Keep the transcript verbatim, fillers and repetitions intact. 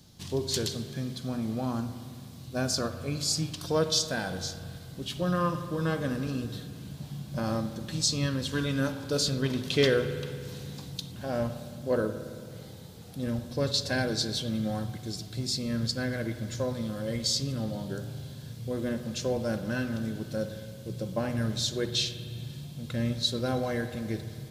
book says on pin twenty-one, that's our A C clutch status, which we're not we're not going to need. Um, the P C M is really not doesn't really care uh, what our you know clutch status is anymore, because the P C M is not going to be controlling our A C no longer. We're going to control that manually with that with the binary switch. Okay, so that wire can get